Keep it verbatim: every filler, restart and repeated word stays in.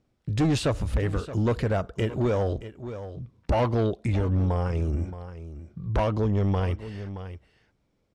Do yourself a favor, yourself look it up. It will, it will boggle your mind. Boggle your mind. Boggle your mind.